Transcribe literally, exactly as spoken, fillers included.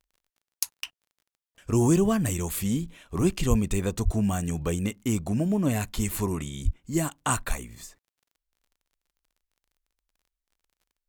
Rũũĩ rwa Nairobi rwĩ kilomita ithatũ kuma nyũmba-inĩ ĩ ngumo mũno ya kĩbũrũri ya Archives.